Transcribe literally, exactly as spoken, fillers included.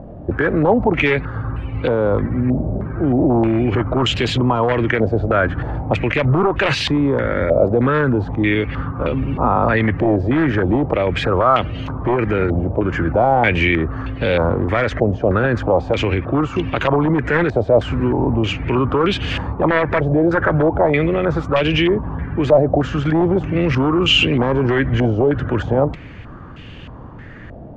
Não porque é, o, o recurso tenha sido maior do que a necessidade, mas porque a burocracia, as demandas que a A M P exige ali para observar perda de produtividade, é, várias condicionantes para o acesso ao recurso, acabam limitando esse acesso do, dos produtores, e a maior parte deles acabou caindo na necessidade de usar recursos livres com juros em média de dezoito por cento.